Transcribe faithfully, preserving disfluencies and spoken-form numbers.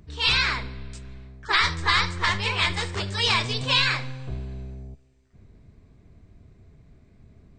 Can. Clap, clap, clap your hands as quickly as you can.